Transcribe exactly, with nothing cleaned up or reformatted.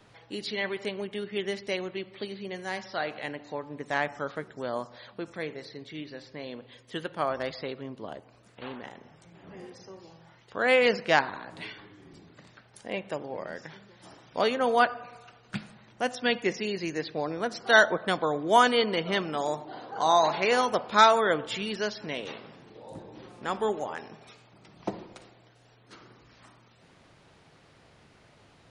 each and everything we do here this day would be pleasing in thy sight and according to thy perfect will. We pray this in Jesus' name, through the power of thy saving blood. Amen. Praise the Lord. Praise God. Thank the Lord. Well, you know what? Let's make this easy this morning. Let's start with number one in the hymnal. All hail the power of Jesus' name. Number one.